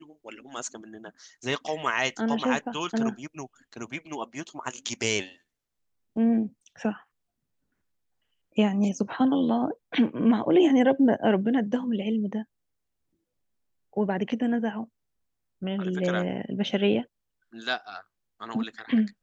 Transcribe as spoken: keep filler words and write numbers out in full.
منهم ولا هم اذكى مننا؟ زي قوم عاد، انا قوم عاد شايفه دول كانوا انا بيبنوا كانوا بيبنوا بيوتهم على الجبال. امم صح. يعني سبحان الله. معقولة يعني ربنا ربنا اداهم العلم ده وبعد كده نزعوا من على ال- فكره، البشرية. لا انا اقول لك على حاجه.